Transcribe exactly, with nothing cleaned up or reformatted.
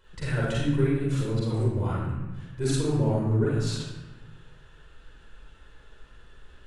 To have too great influence over one, this would alarm the rest.